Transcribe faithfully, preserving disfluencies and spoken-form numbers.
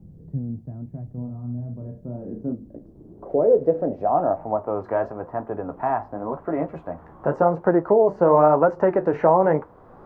tune soundtrack going on there, but it's a, it's a it's quite a different genre from what those guys have attempted in the past, and it looks pretty interesting. That sounds pretty cool. So uh, let's take it to Sean and